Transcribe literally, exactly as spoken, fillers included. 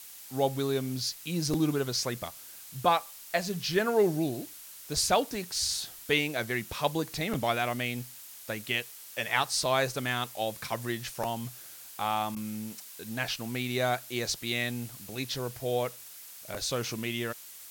Rob Williams is a little bit of a sleeper. But as a general rule, the Celtics, being a very public team, and by that I mean they get an outsized amount of coverage from um, national media, E S P N, Bleacher Report, uh, social media.